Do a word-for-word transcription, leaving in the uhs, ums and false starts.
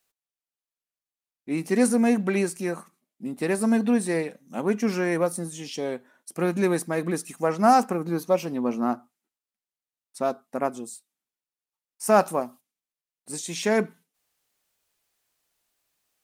И интересы моих близких, интересы моих друзей, а вы чужие, вас не защищаю. Справедливость моих близких важна, а справедливость ваша не важна. Сат, раджас. Сатва. Защищаю